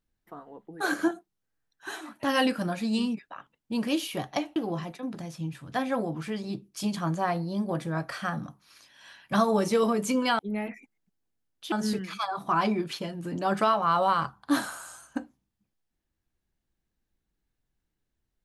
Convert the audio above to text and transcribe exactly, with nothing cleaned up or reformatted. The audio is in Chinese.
方，我不会去考。大概率可能是英语吧。你可以选，哎，这个我还真不太清楚，但是我不是一经常在英国这边看嘛，然后我就会尽量应该是，这样去嗯，看华语片子，你知道抓娃娃。